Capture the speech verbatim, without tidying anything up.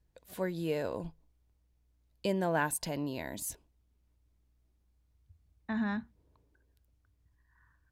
for you in the last ten years? Uh-huh.